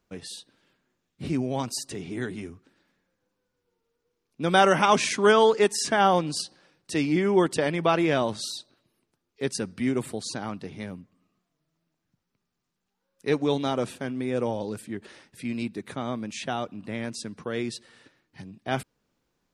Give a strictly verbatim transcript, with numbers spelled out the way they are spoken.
voice. He wants to hear you. No matter how shrill it sounds to you or to anybody else, it's a beautiful sound to Him. It will not offend me at all if you if you need to come and shout and dance and praise and after